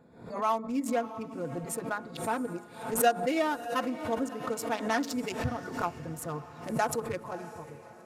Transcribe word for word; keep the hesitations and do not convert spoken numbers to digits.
around these young people, the disadvantaged families, is that they are having problems because financially they cannot look after themselves. And that's what we're calling poverty.